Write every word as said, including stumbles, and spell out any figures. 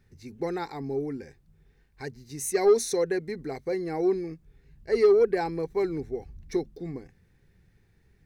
dzigbɔna amewo le. Hadzidzi siawo sɔ ɖe Biblia ƒe nyawo nu eye woɖe ame ƒe luʋɔ tso ku me.